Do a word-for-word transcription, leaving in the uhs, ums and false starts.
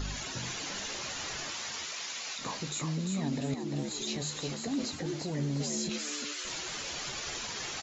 Хоть у меня, дорогая, сейчас тут дам тебе больно и сильно.